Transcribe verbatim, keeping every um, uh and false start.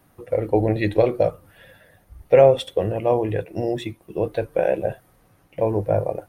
Pühapäeval kogunesid Valga praostkonna lauljad muusikud Otepääle laulupäevale.